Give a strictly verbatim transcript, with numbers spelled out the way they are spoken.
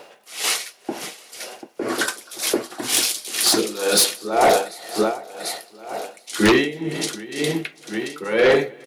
So there's black, black, black, green, green, green, gray.